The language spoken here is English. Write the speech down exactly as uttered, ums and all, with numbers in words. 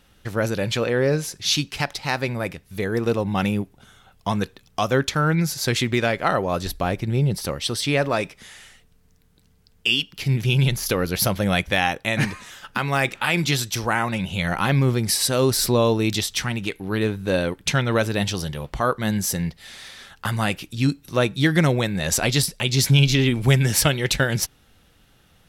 of residential areas, she kept having like very little money on the other turns. So she'd be like, oh, well, I'll just buy a convenience store. So she had like eight convenience stores or something like that. And I'm like, I'm just drowning here. I'm moving so slowly, just trying to get rid of the, turn the residentials into apartments. And I'm like, you, like, you're going to win this. I just, I just need you to win this on your turns.